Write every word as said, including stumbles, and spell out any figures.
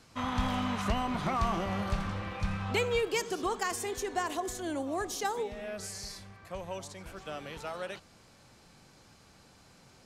From heart. Didn't you get the book I sent you about hosting an award show? Yes, co-hosting for dummies. I read it.